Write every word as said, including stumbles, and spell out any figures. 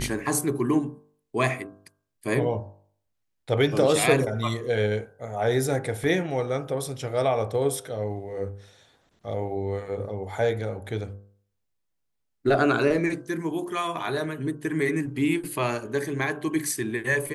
عشان حاسس ان كلهم واحد، فاهم؟ اه. طب انت فمش اصلا عارف. يعني آه، عايزها كفهم، ولا انت مثلا شغال على تاسك او او او حاجه او كده؟ لا انا عليا ميد ترم بكره، عليا ميد ترم ان ال بي، فداخل معايا التوبكس اللي هي